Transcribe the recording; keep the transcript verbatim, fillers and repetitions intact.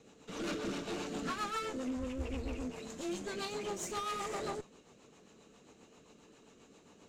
Is the name of song.